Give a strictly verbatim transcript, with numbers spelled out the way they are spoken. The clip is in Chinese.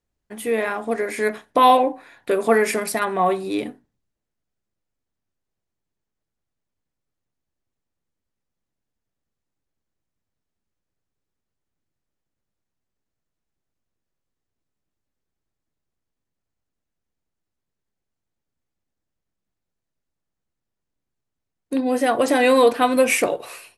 具啊，或者是包，对，或者是像毛衣。嗯，我想我想拥有他们的手。